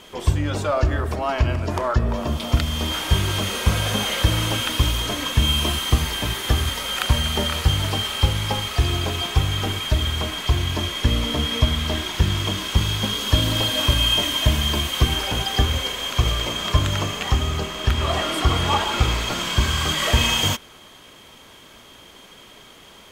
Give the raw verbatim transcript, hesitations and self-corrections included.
You'll see us out here flying in the dark a lot of times.